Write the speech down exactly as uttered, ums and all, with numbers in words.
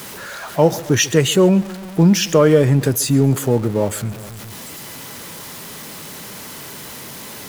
auch Bestechung und Steuerhinterziehung vorgeworfen.